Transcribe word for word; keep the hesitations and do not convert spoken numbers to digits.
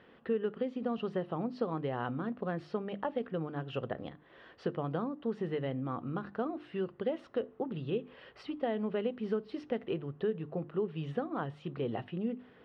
que le président Joseph Aoun se rendait à Amman pour un sommet avec le monarque jordanien. Cependant, tous ces événements marquants furent presque oubliés suite à un nouvel épisode suspect et douteux du complot visant à cibler la F I N U